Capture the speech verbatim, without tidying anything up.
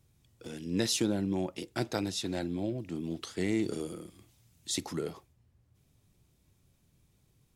euh, nationalement et internationalement de montrer euh, ses couleurs.